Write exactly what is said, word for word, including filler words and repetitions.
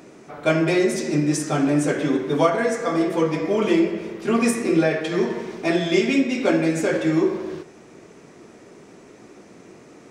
condensed in this condenser tube. The water is coming for the cooling through this inlet tube and leaving the condenser tube